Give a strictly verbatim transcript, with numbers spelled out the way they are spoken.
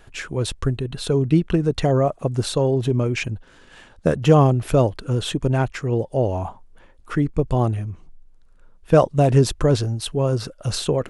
was printed so deeply the terror of the soul's emotion that John felt a supernatural awe creep upon him, felt that his presence was a sort